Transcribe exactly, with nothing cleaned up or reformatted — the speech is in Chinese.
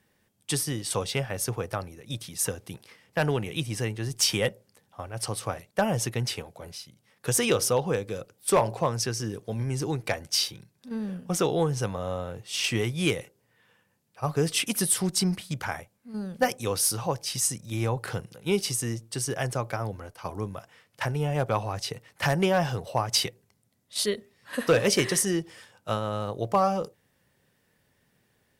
就是首先还是回到你的议题设定。那如果你的议题设定就是钱，好，那抽出来当然是跟钱有关系。可是有时候会有一个状况，就是我明明是问感情，嗯，或是我问什么学业，然后可是一直出金币牌，嗯，那有时候其实也有可能，因为其实就是按照刚刚我们的讨论嘛，谈恋爱要不要花钱？谈恋爱很花钱，是对，而且就是呃，我不知道